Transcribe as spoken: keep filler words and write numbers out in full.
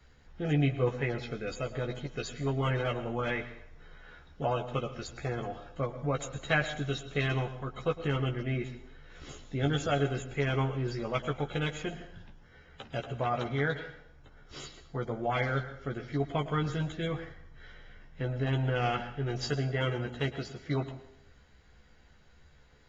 Really need both hands for this. I've got to keep this fuel line out of the way while I put up this panel. But what's attached to this panel or clipped down underneath, the underside of this panel is the electrical connection at the bottom here, where the wire for the fuel pump runs into, and then uh, and then sitting down in the tank is the fuel